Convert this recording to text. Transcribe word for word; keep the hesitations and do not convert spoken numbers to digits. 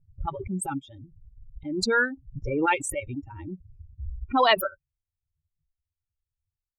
public consumption. Enter daylight saving time. However,